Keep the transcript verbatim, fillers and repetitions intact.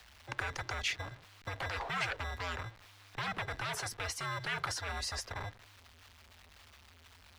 Это точно. Это хуже обмана. Он попытался спасти не только свою сестру.